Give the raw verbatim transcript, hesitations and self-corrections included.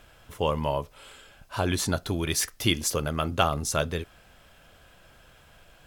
form av hallucinatorisk tillstånd när man dansar.